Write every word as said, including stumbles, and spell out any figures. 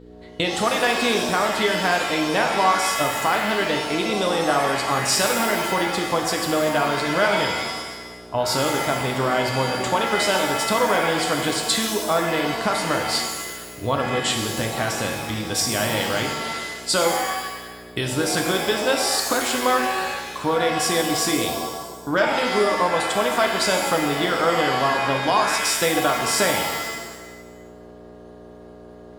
In twenty nineteen, Palantir had a net loss of five hundred eighty million dollars on seven hundred forty-two point six million dollars in revenue. Also, the company derives more than twenty percent of its total revenues from just two unnamed customers, one of which you would think has to be the C I A, right? So, is this a good business? Question mark. Quoting C N B C. Revenue grew almost twenty-five percent from the year earlier, while the loss stayed about the same.